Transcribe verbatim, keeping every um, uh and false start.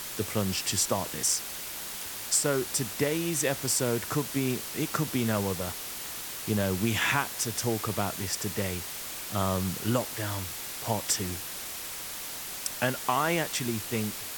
the plunge to start this. So today's episode could be, it could be no other. You know, we had to talk about this today. Um, lockdown part two. And I actually think